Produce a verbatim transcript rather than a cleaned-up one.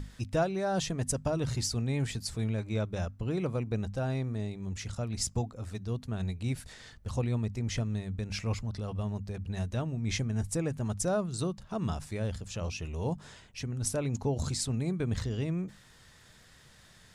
איטליה שמצפה לחיסונים שצפויים להגיע באפריל, אבל בינתיים היא ממשיכה לספוג אבדות מהנגיף. בכל יום מתים שם בין שלוש מאות לארבע מאות בני אדם, ומי שמנצל את המצב זאת המאפיה, איך אפשר שלא, שמנסה למכור חיסונים במחירים